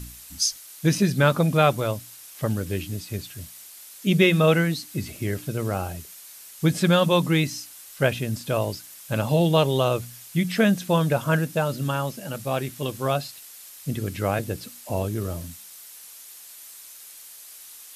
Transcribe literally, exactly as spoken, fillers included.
This is Malcolm Gladwell from Revisionist History. eBay Motors is here for the ride. With some elbow grease, fresh installs, and a whole lot of love, you transformed one hundred thousand miles and a body full of rust into a drive that's all your own.